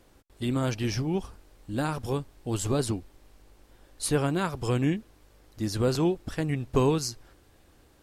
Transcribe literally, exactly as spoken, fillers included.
L'image du jour, l'arbre aux oiseaux. Sur un arbre nu, des oiseaux prennent une pause